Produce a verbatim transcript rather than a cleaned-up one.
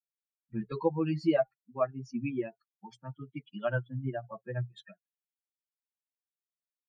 Bertoko poliziak, guardia zibilak, ostatutik igarotzen dira paperak eskatzen.